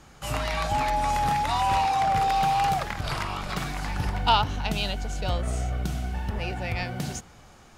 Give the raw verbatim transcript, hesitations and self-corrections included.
Oh, I mean, it just feels amazing. I'm just